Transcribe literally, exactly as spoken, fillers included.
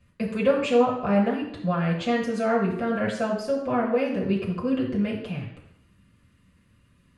If we don't show up by night, why, chances are we found ourselves so far away that we concluded to make camp.